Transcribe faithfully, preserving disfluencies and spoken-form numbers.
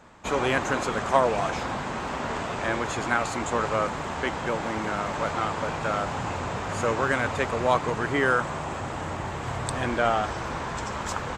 Show the entrance of the car wash, and which is now some sort of a big building, uh, whatnot. But uh, so we're gonna take a walk over here and. Uh,